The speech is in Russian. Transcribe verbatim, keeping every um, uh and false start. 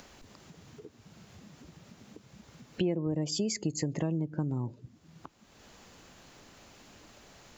Первый российский центральный канал.